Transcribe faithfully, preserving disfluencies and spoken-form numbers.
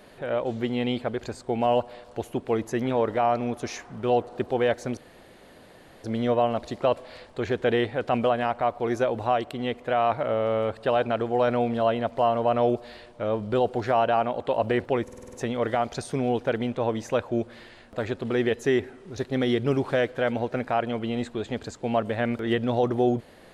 obviněných, aby přezkoumal postup policejního orgánu, což bylo typově, jak jsem zmiňoval, například to, že tedy tam byla nějaká kolize obhájkyně, která chtěla jít na dovolenou, měla ji naplánovanou, bylo požádáno o to, aby policejní orgán přesunul termín toho výslechu. Takže to byly věci, řekněme, jednoduché, které mohl ten kárně obviněný skutečně přezkoumat během jednoho, dvou